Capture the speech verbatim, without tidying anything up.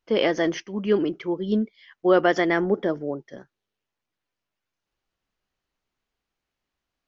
er sein Studium in Turin, wo er bei seiner Mutter wohnte.